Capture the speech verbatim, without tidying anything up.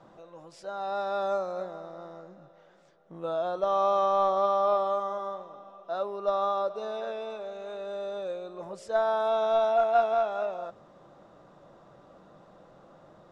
الحسين وعلى أولاد الحسين